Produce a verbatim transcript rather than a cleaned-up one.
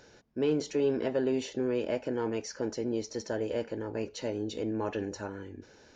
Mainstream evolutionary economics continues to study economic change in modern time.